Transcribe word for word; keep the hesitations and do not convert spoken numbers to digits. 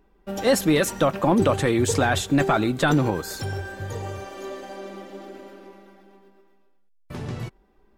S B S dot come dot A you slash Nepali जानुहोस्।